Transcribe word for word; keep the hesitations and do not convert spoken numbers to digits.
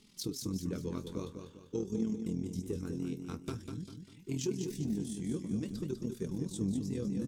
au sein du laboratoire Orient et Méditerranée à Paris, et Joséphine Le Sur, maître de conférence au Muséum